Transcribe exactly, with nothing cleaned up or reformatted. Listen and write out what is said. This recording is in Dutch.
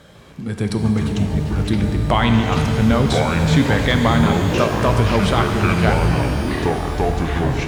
Het heeft ook een beetje die, natuurlijk die Piney-achtige notes. Super herkenbaar. Nou, dat, dat is hoofdzakelijk wat we krijgen.